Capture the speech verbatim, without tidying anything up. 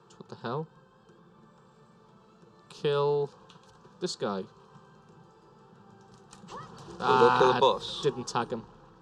What the hell? Kill this guy. Ah, kill the boss. Didn't tag him.